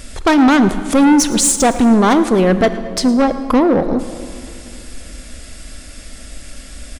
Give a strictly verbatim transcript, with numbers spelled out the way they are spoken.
By month, things were stepping livelier, but to what goal?